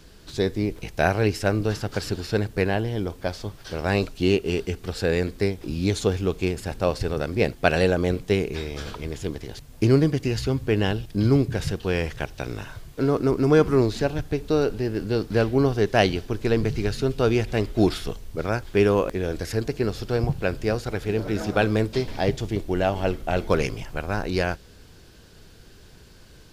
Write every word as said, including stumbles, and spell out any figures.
SETI está realizando esas persecuciones penales en los casos, ¿verdad?, en que eh, es procedente, y eso es lo que se ha estado haciendo también, paralelamente eh, en esa investigación. En una investigación penal nunca se puede descartar nada. No, no, no me voy a pronunciar respecto de, de, de, de algunos detalles, porque la investigación todavía está en curso, ¿verdad? Pero los antecedentes que nosotros hemos planteado se refieren principalmente a hechos vinculados al, a alcoholemia, ¿verdad? Y a